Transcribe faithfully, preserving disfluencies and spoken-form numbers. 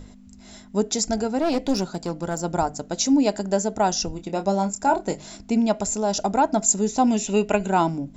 Вот, честно говоря, я тоже хотел бы разобраться, почему я, когда запрашиваю у тебя баланс карты, ты меня посылаешь обратно в свою самую свою программу.